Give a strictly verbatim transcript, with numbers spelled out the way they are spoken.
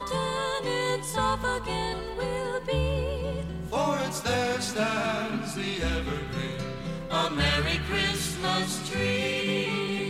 Then it's off again we'll be, for it's there stands the evergreen, a Merry Christmas tree.